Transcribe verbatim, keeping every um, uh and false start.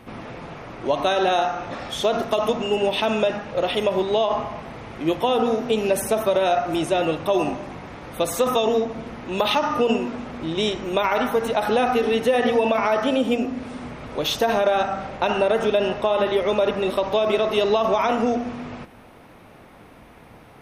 وقال صدقة بن محمد رحمه الله يقال إن السفر ميزان القوم فالسفر محق لمعرفة أخلاق الرجال ومعادنهم واشتهر أن رجلا قال لعمر بن الخطاب رضي الله عنه